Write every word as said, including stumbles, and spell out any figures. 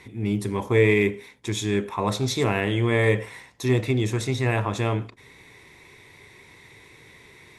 你怎么会就是跑到新西兰？因为之前听你说新西兰好像